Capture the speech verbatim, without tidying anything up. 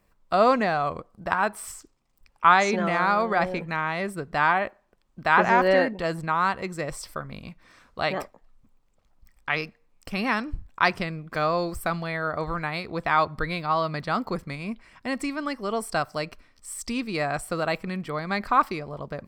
Oh no, that's I no. now recognize that that that after it? does not exist for me. Like no. I can I can go somewhere overnight without bringing all of my junk with me, and it's even like little stuff like stevia so that I can enjoy my coffee a little bit